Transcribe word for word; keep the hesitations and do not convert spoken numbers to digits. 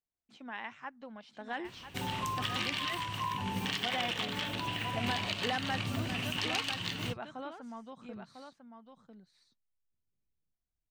مش معاه حد وما اشتغلش وفتح بيزنس ولا يكون لما لما الفلوس تخلص يبقى خلاص الموضوع خلص يبقى خلاص الموضوع خلص